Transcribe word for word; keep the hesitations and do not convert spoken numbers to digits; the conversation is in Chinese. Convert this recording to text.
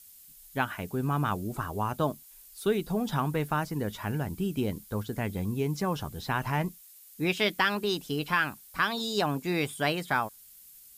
让海龟妈妈无法挖洞，所以通常被发现的产卵地点都是在人烟较少的沙滩。于是当地提倡糖衣泳具随手，